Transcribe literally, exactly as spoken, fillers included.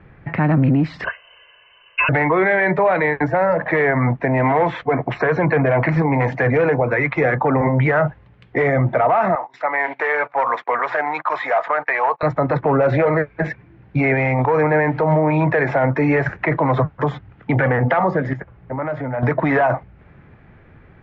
Cara ministro. Vengo de un evento, Vanessa, que um, teníamos, bueno, ustedes entenderán que el Ministerio de la Igualdad y Equidad de Colombia eh, trabaja justamente por los pueblos étnicos y afro, entre otras tantas poblaciones, y vengo de un evento muy interesante, y es que con nosotros implementamos el Sistema Nacional de Cuidado.